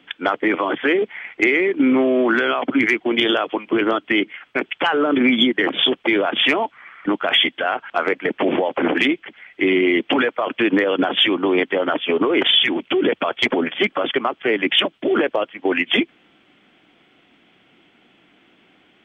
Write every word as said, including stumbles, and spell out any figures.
n'a pas avancé et nous, le privé qu'on est là pour nous présenter un calendrier des opérations, nous cachita avec les pouvoirs publics et tous les partenaires nationaux et internationaux et surtout les partis politiques, parce que m'a fait élection pour les partis politiques.